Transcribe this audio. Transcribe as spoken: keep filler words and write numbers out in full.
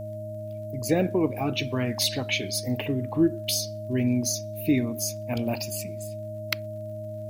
Examples of algebraic structures include groups, rings, fields, and lattices.